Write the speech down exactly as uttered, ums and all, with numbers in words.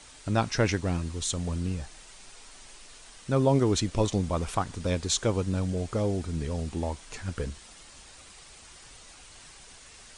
and that treasure ground was somewhere near. No longer was he puzzled by the fact that they had discovered no more gold in the old log cabin.